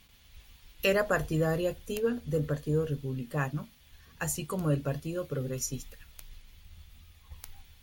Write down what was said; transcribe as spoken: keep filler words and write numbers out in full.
Era partidaria activa del Partido Republicano, así como del Partido Progresista.